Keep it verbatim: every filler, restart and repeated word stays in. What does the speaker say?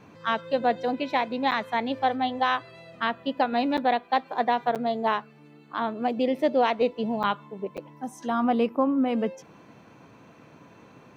आपके बच्चों की शादी में आसानी फरमाएंगा, आपकी कमाई में बरकत अदा फरमाएंगा। मैं दिल से दुआ देती हूँ आपको बेटे। अस्सलाम वालेकुम। मैं बच्ची